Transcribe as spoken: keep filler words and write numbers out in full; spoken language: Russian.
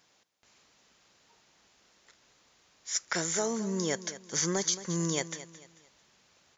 Сказал нет, значит нет.